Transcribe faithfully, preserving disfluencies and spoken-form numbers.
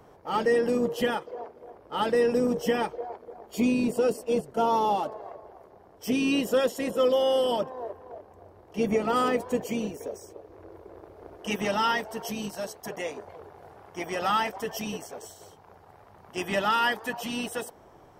Hallelujah. Hallelujah. Jesus is God. Jesus is the Lord. Give your life to Jesus. Give your life to Jesus today. Give your life to Jesus. Give your life to Jesus.